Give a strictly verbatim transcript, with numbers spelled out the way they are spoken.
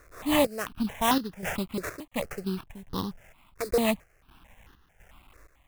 he had not confided his sacred secret to these people, and they